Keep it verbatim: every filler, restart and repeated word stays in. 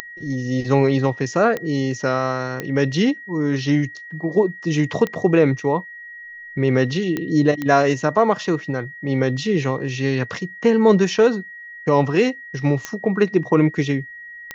Ils, ils ont, ils ont fait ça et ça, il m'a dit, euh, j'ai eu gros, j'ai eu trop de problèmes, tu vois. Mais il m'a dit, il a, il a, et ça n'a pas marché au final. Mais il m'a dit, genre, j'ai appris tellement de choses qu'en vrai, je m'en fous complètement des problèmes que j'ai eus.